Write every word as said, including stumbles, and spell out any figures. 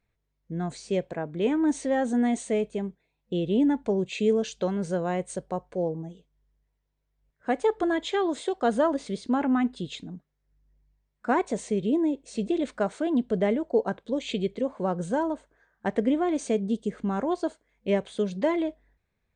Но все проблемы, связанные с этим, Ирина получила, что называется, по полной. Хотя поначалу все казалось весьма романтичным. Катя с Ириной сидели в кафе неподалеку от площади трех вокзалов, отогревались от диких морозов и обсуждали,